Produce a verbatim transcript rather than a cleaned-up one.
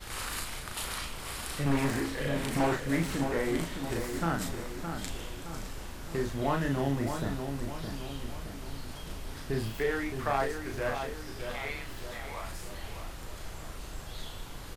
In these uh, most recent days, his son, his one and only son, his very prized possession,